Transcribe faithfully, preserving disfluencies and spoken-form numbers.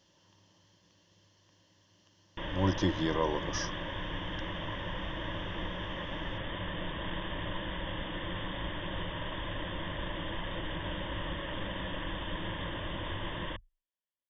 мультик ералаш